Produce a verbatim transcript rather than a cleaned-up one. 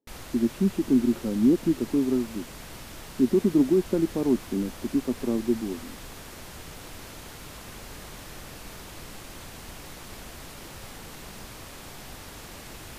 и зачинщиком греха нет никакой вражды. И тот, и другой стали порочными, отступив от правды Божьей.